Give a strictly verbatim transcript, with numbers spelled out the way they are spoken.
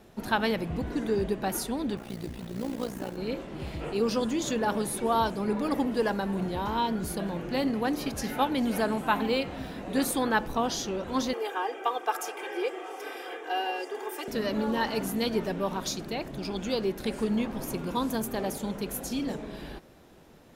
On travaille avec beaucoup de, de passion depuis, depuis de nombreuses années. Et aujourd'hui, je la reçois dans le ballroom de la Mamounia. Nous sommes en pleine cent cinquante-quatre, mais nous allons parler de son approche en général, pas en particulier. Euh, donc en fait, Amina Exnay est d'abord architecte. Aujourd'hui, elle est très connue pour ses grandes installations textiles.